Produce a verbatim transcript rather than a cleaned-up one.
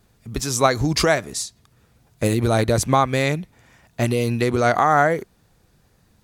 And bitches like, who Travis? And they be like, that's my man. And then they be like, all right.